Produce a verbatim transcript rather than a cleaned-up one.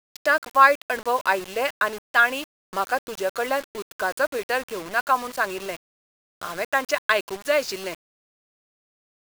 श्श्टाक वायट अणभव आयिल्ले आनी तांणी म्हाका तुजेकडल्यान उदकाचो फिल्टर घेवं नाका म्हूण सांगिल्लें. हांवें तांचें आयकूंक जाय आशिल्लें.